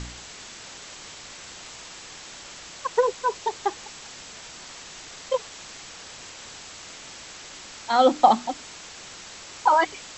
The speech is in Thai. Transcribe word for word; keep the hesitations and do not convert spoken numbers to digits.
เอาเหรอทำไม